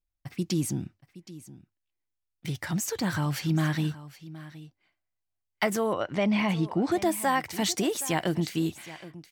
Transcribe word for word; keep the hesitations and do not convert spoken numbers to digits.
wie diesem. Wie kommst du darauf, Himari? Also, wenn Herr Higure das sagt, verstehe ich's ja irgendwie.